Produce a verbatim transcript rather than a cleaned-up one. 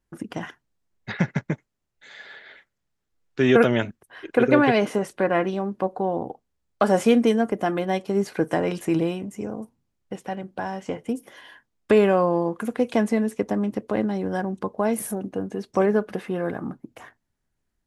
música. Sí, yo Creo, también. Yo creo que creo me que desesperaría un poco. O sea, sí entiendo que también hay que disfrutar el silencio, estar en paz y así, pero creo que hay canciones que también te pueden ayudar un poco a eso, entonces por eso prefiero la música.